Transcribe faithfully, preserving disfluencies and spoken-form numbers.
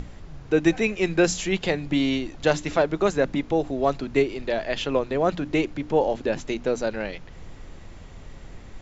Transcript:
the dating industry can be justified because there are people who want to date in their echelon. They want to date people of their status, one, right?